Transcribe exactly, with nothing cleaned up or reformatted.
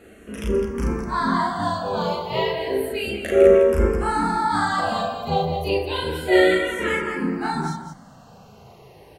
I love my fantasy.